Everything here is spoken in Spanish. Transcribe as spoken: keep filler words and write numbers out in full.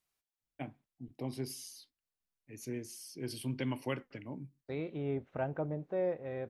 Ah, entonces, ese es, ese es un tema fuerte, ¿no? Sí, y francamente, eh,